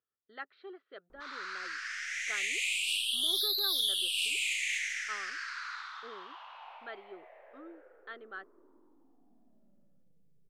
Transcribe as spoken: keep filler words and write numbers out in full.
లక్షల శబ్దాలు ఉన్నాయి, కాని మూగగా ఉన్న వ్యక్తి ఆ, ఊ మరియు ఉమ్ అని మాత్రం